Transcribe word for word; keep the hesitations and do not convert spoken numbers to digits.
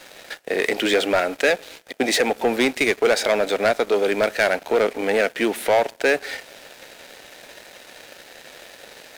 eh, entusiasmante, e quindi siamo convinti che quella sarà una giornata dove rimarcare ancora in maniera più forte